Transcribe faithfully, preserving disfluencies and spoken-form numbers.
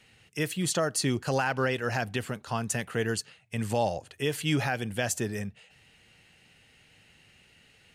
If you start to collaborate or have different content creators involved, if you have invested in